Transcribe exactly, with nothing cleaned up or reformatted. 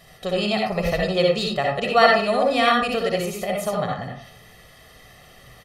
sottolinea come famiglia e vita riguardino ogni ambito dell'esistenza umana.